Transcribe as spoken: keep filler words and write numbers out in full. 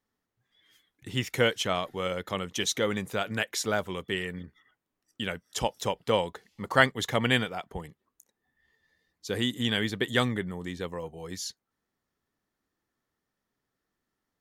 Heath Kirchart were kind of just going into that next level of being, you know, top, top dog. McCrank was coming in at that point. So he, you know, he's a bit younger than all these other old boys.